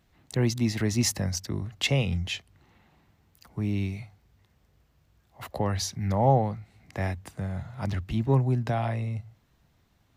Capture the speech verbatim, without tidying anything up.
there is this resistance to change. We, of course, know that uh, other people will die,